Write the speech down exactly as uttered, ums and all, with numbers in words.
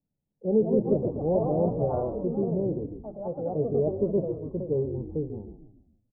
In addition, more manpower should be needed as the activists could be imprisoned.